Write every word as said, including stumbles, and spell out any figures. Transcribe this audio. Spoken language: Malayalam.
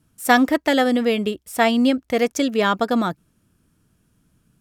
സംഘത്തലവനുവേണ്ടി സൈന്യം തെരച്ചിൽ വ്യാപകമാക്കി